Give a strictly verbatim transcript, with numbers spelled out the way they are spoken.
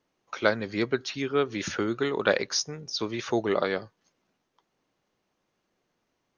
Kleine Wirbeltiere wie Vögel oder Echsen sowie Vogeleier.